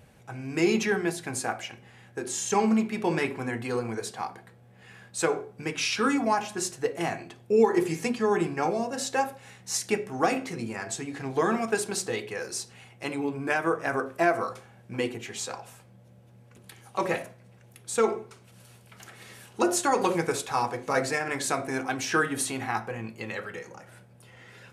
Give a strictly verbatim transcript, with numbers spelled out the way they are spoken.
A major misconception that so many people make when they're dealing with this topic. So make sure you watch this to the end, or if you think you already know all this stuff, skip right to the end so you can learn what this mistake is, and you will never, ever, ever make it yourself. Okay, so let's start looking at this topic by examining something that I'm sure you've seen happen in, in everyday life.